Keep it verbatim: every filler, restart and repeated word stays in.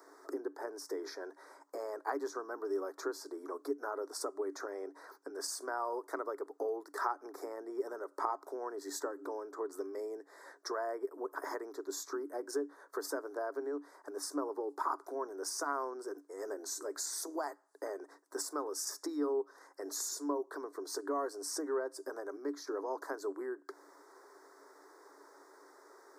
into Penn Station, and I just remember the electricity, you know, getting out of the subway train and the smell kind of like of old cotton candy and then of popcorn as you start going towards the main drag, heading to the street exit for seventh Avenue, and the smell of old popcorn and the sounds and, and then like sweat and the smell of steel and smoke coming from cigars and cigarettes and then a mixture of all kinds of weird